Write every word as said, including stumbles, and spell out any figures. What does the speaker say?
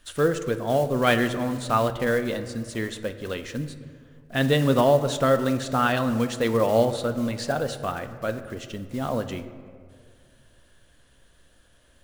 First with all the writer's own solitary and sincere speculations, and then with all the startling style in which they were all suddenly satisfied by the Christian theology.